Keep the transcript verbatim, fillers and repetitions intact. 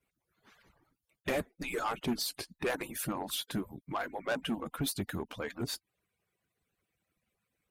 Add the artist Danny Filth to my Momento Acústico playlist.